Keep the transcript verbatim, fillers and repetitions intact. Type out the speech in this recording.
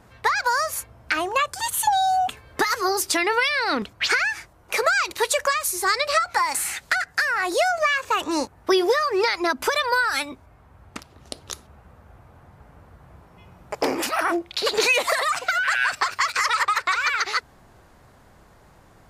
Bubbles, I'm not listening. Bubbles, turn around. Huh? Come on, put your glasses on and help us. Uh-uh, you laugh at me. We will not. Now put them on.